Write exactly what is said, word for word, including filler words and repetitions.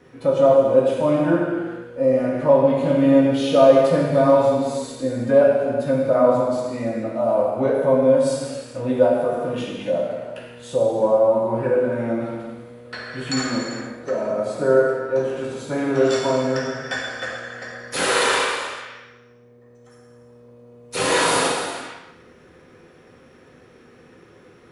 touch off an edge finder, and probably come in shy ten thousandths in depth and ten thousandths in uh, width on this, and leave that for a finishing cut. So uh, I'll go ahead and just use the uh, stair edge, just a standard edge finder.